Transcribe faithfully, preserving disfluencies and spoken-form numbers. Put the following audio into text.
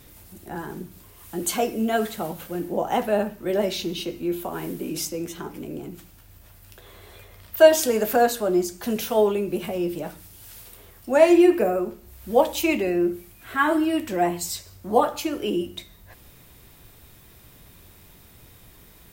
um, and take note of when whatever relationship you find these things happening in. Firstly, the first one is controlling behaviour. Where you go, what you do, how you dress, what you eat,